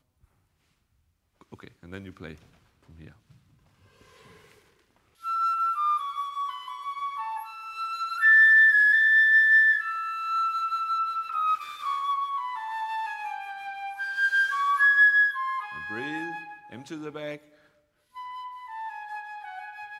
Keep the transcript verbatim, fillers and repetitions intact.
Okay, and then you play from here. And breathe, empty the back.